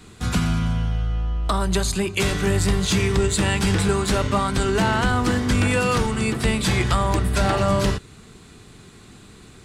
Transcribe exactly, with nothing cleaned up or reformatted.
Unjustly imprisoned, she was hanging close up on the line when the only thing she owned fell over.